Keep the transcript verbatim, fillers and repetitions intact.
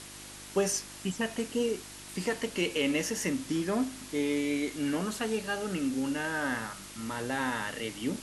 Pues fíjate que, fíjate que en ese sentido eh, no nos ha llegado ninguna mala review.